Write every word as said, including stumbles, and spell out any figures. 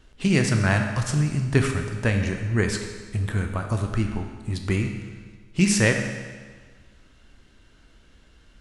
He is a man utterly indifferent to danger and risk incurred by other people. Is B. He said,